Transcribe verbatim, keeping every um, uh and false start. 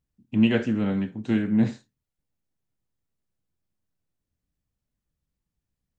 Die negative oder eine gute Ebene.